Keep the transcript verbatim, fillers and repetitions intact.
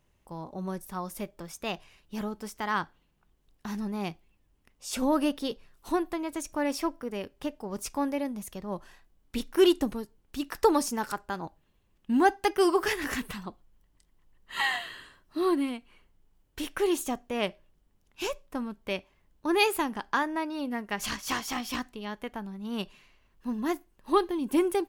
こう重さをセットしてやろうとしたら、あのね衝撃、本当に私これショックで結構落ち込んでるんですけど、びっくりともびくともしなかったの。全く動かなかったのもうねびっくりしちゃって、えっと思って、お姉さんがあんなになんかシャッシャッシャッシャッってやってたのに、もうま本当に全然